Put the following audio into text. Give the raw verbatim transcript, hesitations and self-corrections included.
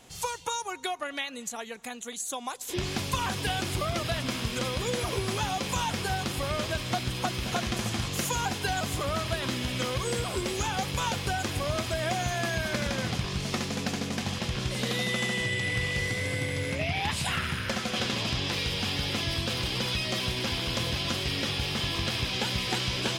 For power, government inside your country so much. For the further, no, for the further, for the further, no, for the further.